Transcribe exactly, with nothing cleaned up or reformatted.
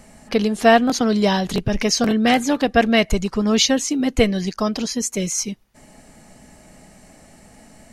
Che l'inferno sono gli altri perché sono il mezzo che permette di conoscersi mettendosi contro se stessi.